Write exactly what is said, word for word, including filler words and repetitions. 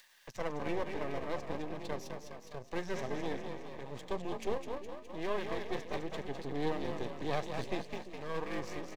estar aburrido, pero la verdad es que dio muchas sorpresas. A mí me, me gustó mucho, y obviamente esta lucha que tuvieron entre Piastri, Norris